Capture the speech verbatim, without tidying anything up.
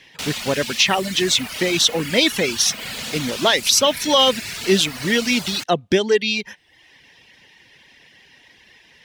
with whatever challenges you face or may face in your life. Self-love is really the ability